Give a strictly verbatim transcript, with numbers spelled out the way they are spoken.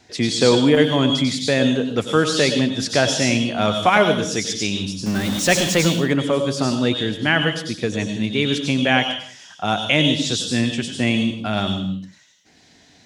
So we are going to spend the first segment discussing uh, five of the six games tonight. Second segment, we're going to focus on Lakers Mavericks because Anthony Davis came back, uh, and it's just an interesting um,